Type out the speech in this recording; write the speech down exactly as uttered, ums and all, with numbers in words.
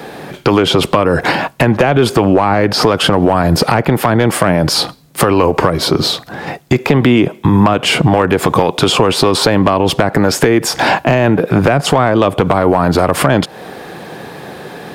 delicious butter. And that is the wide selection of wines I can find in France for low prices. It can be much more difficult to source those same bottles back in the States, and that's why I love to buy wines out of France.